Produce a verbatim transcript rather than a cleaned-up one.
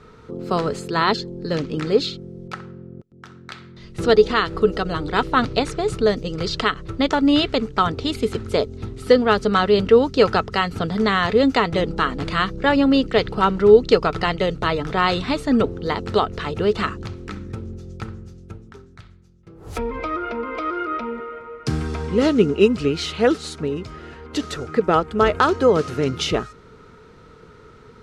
forward slash learn english สวัสดีค่ะคุณกำลังรับฟัง เอส บี เอส Learn English ค่ะในตอนนี้เป็นตอนที่สี่สิบเจ็ดซึ่งเราจะมาเรียนรู้เกี่ยวกับการสนทนาเรื่องการเดินป่านะคะเรายังมีเกร็ดความรู้เกี่ยวกับการเดินป่าอย่างไรให้สนุกและปลอดภัยด้วยค่ะLearning English helps me to talk about my outdoor adventure.